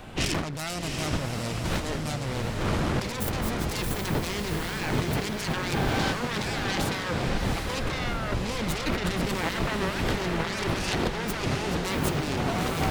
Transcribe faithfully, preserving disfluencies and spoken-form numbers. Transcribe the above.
A guy on a bus over there. Floating on the river. I guess this is just an abandoned raft. It's inventory. Over there, so I think uh, me and Jacob is going to hop on the rocket and ride it back. Where's our goals next week?